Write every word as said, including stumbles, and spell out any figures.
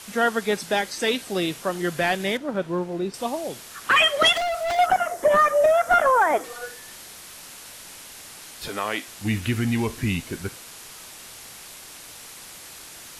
driver gets back safely from your bad neighborhood, we'll release the hold. I literally live in a bad neighborhood! Tonight, we've given you a peek at the